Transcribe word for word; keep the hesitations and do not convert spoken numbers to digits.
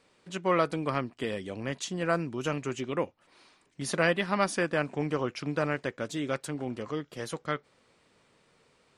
헤즈볼라 등과 함께 영내 친일한 무장 조직으로 이스라엘이 하마스에 대한 공격을 중단할 때까지 이 같은 공격을 계속할